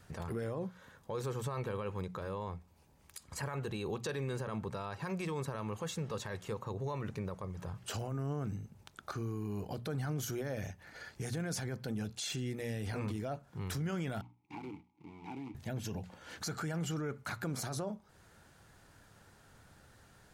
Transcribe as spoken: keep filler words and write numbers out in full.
왜요? 어디서 조사한 결과를 보니까요. 사람들이 옷 잘 입는 사람보다 향기 좋은 사람을 훨씬 더 잘 기억하고 호감을 느낀다고 합니다. 저는 그 어떤 향수에 예전에 사귀었던 여친의 향기가 음, 음. 두 명이나 향수로. 그래서 그 향수를 가끔 사서